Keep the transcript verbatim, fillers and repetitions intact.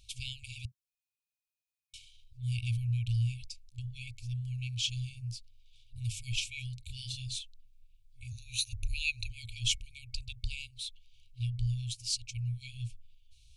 twelve. Night ever knew the light, the wake of the morning shines, and the fresh field calls us. We lose the bram to mark how spring our tinted plains, and how blows the citron grove.